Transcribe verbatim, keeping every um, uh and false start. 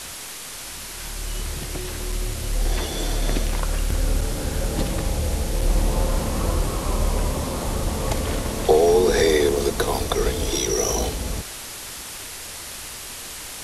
All hail the conquering hero.